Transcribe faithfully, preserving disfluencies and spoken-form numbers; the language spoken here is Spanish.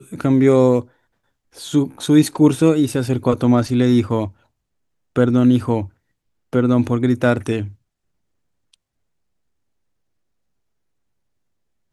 cambió su, su discurso y se acercó a Tomás y le dijo, perdón, hijo, perdón por gritarte.